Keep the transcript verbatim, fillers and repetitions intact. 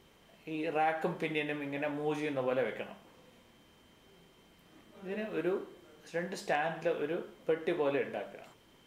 ഈ റാക്കും പിന്നിയനും ഇങ്ങനെ മൂവ് ചെയ്യുന്ന പോലെ വെക്കണം. ഇതിന് ഒരു രണ്ട് സ്റ്റാൻഡിൽ ഒരു പെട്ടി പോലെ ഉണ്ടാക്കുക.